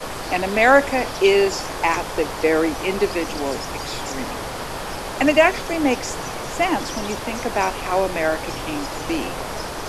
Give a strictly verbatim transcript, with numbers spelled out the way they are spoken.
And America is at the very individual extreme. And it actually makes sense when you think about how America came to be.